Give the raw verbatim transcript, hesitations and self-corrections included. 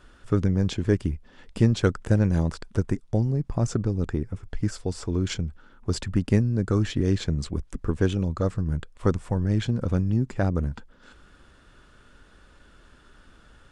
For the Mensheviki, Kinchuk then announced that the only possibility of a peaceful solution was to begin negotiations with the provisional government for the formation of a new cabinet.